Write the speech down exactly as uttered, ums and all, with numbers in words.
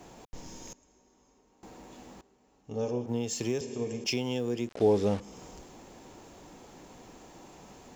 народные средства лечения варикоза